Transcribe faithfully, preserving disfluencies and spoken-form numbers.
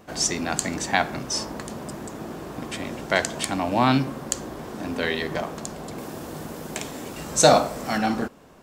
See, nothing happens. We'll change back to channel one, and there you go. So, our number